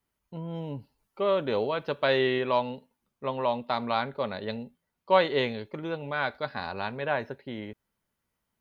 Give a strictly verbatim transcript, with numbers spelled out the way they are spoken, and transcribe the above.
อืม ก็เดี๋ยวว่าจะไปลอง ลอง ลองตามร้านก่อนน่ะ ยัง ก้อยเองอะก็เรื่องมาก ก็หาร้านไม่ได้สักที